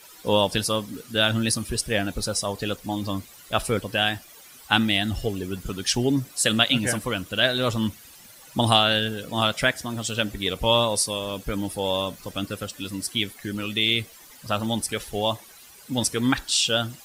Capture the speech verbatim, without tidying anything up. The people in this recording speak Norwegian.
Og av og til så, det er en litt sånn frustrerende prosess av og til at man sånn, jeg har følt at jeg er med i en Hollywood-produksjon, selv om det er ingen okay. som forventer det. Eller sånn, man har, man har et track som man kanskje er kjempegira på, og så prøver man å få toppen til først liksom skrive kul melodi, og så er det sånn vanskelig å få, vanskelig å matche